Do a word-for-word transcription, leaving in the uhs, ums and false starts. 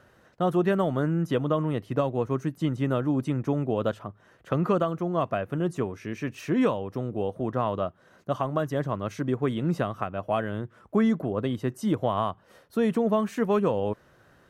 那昨天呢，我们节目当中也提到过，说近期呢入境中国的乘乘客当中啊，百分之九十是持有中国护照的。那航班减少呢，势必会影响海外华人归国的一些计划啊。所以中方是否有